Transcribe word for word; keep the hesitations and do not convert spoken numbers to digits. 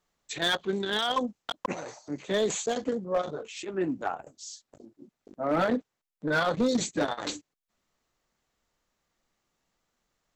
Tapping now. Okay, second brother, Shimon dies. All right? Now he's dying.